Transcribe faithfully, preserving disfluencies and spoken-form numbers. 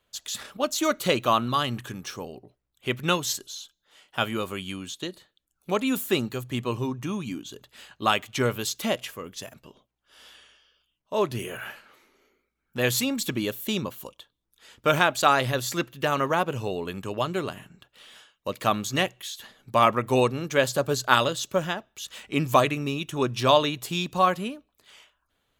asks, what's your take on mind control, hypnosis? Have you ever used it? What do you think of people who do use it, like Jervis Tetch, for example? Oh dear. There seems to be a theme afoot. Perhaps I have slipped down a rabbit hole into Wonderland. What comes next? Barbara Gordon dressed up as Alice, perhaps, inviting me to a jolly tea party?